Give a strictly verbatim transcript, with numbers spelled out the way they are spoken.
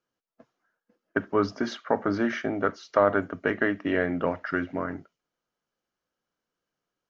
It was this proposition that started the big idea in Daughtry's mind.